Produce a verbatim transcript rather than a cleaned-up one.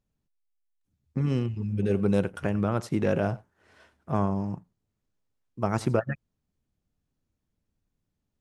Hmm, bener-bener keren banget sih Dara. Oh, makasih banyak.